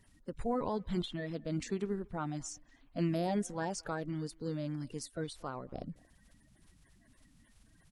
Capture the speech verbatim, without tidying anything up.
The poor old pensioner had been true to her promise, and man's last garden was blooming like his first flower bed.